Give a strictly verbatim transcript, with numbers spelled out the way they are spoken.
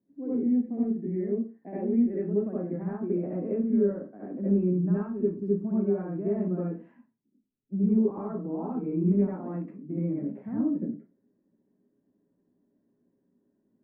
what you're supposed to do. At least it looks like you're happy. And if you're, I mean, not to, to point you out again, but you are blogging. You may not like being an accountant,